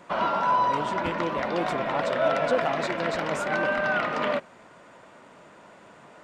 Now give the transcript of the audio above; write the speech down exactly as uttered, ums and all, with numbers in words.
连续面对两位左打者，这打的现在上了三垒。